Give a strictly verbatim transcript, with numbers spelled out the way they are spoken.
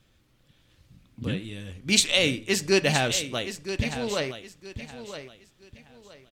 But yeah, be hey, it's good to have hey, like it's good people to have, like it's good people to have, like it's good people like.